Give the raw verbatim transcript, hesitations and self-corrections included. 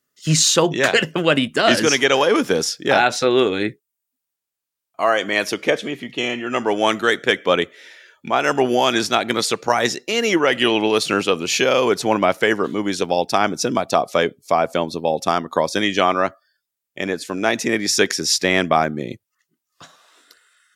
He's so yeah. good at what he does. He's going to get away with this. Yeah, absolutely. All right, man. So catch me if you can. You're number one. Great pick, buddy. My number one is not going to surprise any regular listeners of the show. It's one of my favorite movies of all time. It's in my top five, five films of all time across any genre. And it's from nineteen eighty-six. It's Stand By Me.